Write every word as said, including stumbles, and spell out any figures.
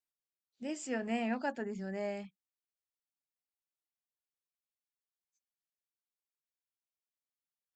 ですよね。良かったですよね。